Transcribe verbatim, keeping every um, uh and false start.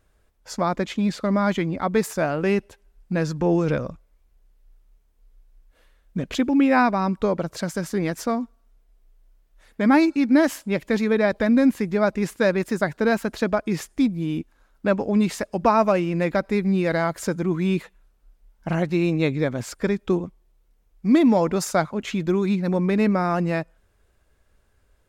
sváteční shromáždění, aby se lid nezbouřil. Nepřipomíná vám to, bratře a sestry, něco? Nemají i dnes někteří lidé tendenci dělat jisté věci, za které se třeba i stydí, nebo u nich se obávají negativní reakce druhých, raději někde ve skrytu, mimo dosah očí druhých, nebo minimálně